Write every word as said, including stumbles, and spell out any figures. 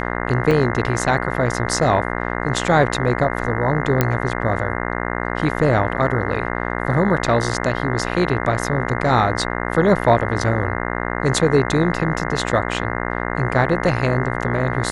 In vain did he sacrifice himself and strive to make up for the wrongdoing of his brother. He failed utterly, for Homer tells us that he was hated by some of the gods for no fault of his own, and so they doomed him to destruction, and guided the hand of the man who